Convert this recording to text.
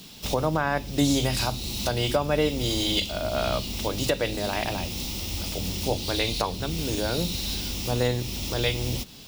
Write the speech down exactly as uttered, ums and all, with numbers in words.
ผลออกมาดีนะครับตอนนี้ก็ไม่ได้มีผลที่จะเป็นเนื้อร้ายอะไรผมพวกมะเร็งต่อมน้ำเหลืองมะเร็งมะเร็ง